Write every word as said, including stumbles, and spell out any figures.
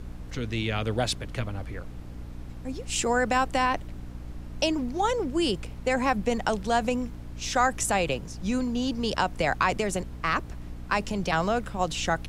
after the, uh, the respite coming up here. Are you sure about that? In one week, there have been eleven shark sightings. You need me up there. I, there's an app I can download called Shark